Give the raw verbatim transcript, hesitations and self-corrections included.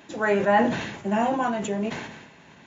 Raven, and I am on a journey